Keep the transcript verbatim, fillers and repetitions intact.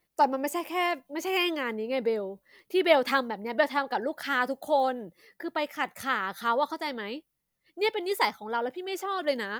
แต่มันไม่ใช่แค่ ไม่ใช่แค่งานนี้ไงเบล ที่เบลทำแบบเนี้ย เบลทำกับลูกค้าทุกคน คือไปขัดขาเขาอะ เข้าใจไหม? เนี่ยเป็นนิสัยของเรา แล้วพี่ไม่ชอบเลยนะ